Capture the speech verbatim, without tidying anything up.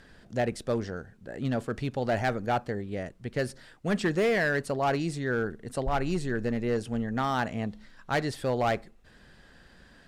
that exposure, you know, for people that haven't got there yet. Because once you're there, it's a lot easier. It's a lot easier than it is when you're not. And I just feel like